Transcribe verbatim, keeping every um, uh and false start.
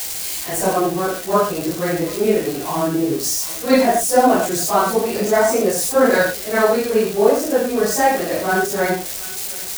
and someone work, working to bring the community on news. We've had so much response. We'll be addressing this further in our weekly Voice of the Viewer segment that runs during